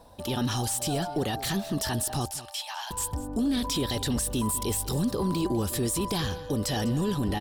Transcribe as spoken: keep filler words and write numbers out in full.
Mit Ihrem Haustier oder Krankentransport zum Tierarzt. UNA Tierrettungsdienst ist rund um die Uhr für Sie da. Unter null